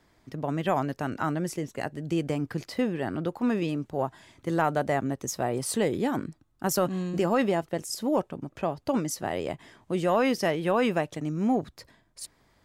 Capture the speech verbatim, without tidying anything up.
inte bara om Iran utan andra muslimska, att det är den kulturen. Och då kommer vi in på det laddade ämnet i Sverige, slöjan. Alltså mm. det har ju vi haft väldigt svårt om att prata om i Sverige. Och jag är ju, så här, jag är ju verkligen emot